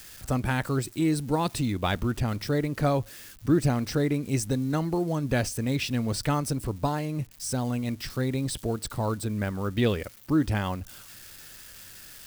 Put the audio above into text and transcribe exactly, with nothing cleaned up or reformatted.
Locked On Packers is brought to you by Brewtown Trading Co. Brewtown Trading is the number one destination in Wisconsin for buying, selling, and trading sports cards and memorabilia. Brewtown.